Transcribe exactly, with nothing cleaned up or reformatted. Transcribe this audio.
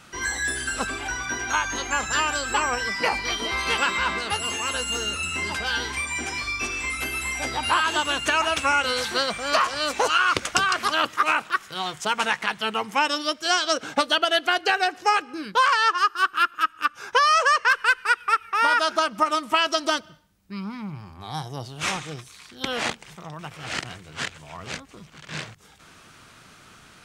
Somebody can't do them for the somebody can't do them for them. But they put them for them. Hmm. This is what is.